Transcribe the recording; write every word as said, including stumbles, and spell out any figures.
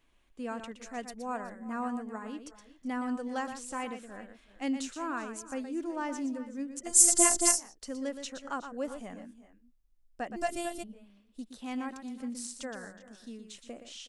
The otter treads water, now on the right, now on the left side of her, and tries, by utilizing the roots and steps, to lift her up with him. But in vain, he cannot even stir the huge fish.